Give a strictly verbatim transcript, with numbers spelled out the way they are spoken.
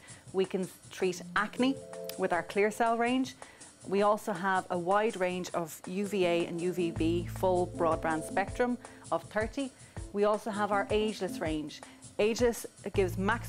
We can treat acne with our Clear Cell range. We also have a wide range of U V A and U V B full broadband spectrum of thirty. We also have our Ageless range. Ageless gives maximum